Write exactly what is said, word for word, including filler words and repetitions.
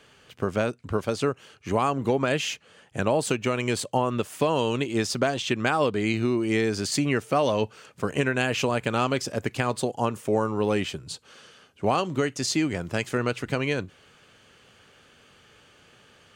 Professor João Gomes. And also joining us on the phone is Sebastian Mallaby, who is a senior fellow for international economics at the Council on Foreign Relations. João, great to see you again. Thanks very much for coming in.